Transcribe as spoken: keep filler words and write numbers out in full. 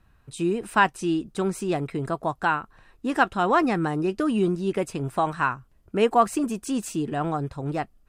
主、法治、重視人權嘅國家，以及台灣人民亦都願意嘅情況下，美國先至支持兩岸統一。